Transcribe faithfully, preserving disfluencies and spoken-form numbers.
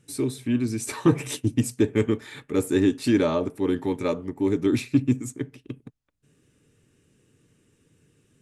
Seus filhos estão aqui esperando para ser retirados, foram encontrados no corredor X aqui.